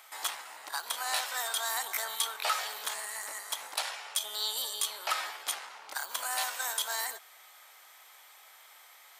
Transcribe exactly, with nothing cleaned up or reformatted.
அம்மாவை வாங்க முடியுமா நீயும் அம்மாவை வாங்க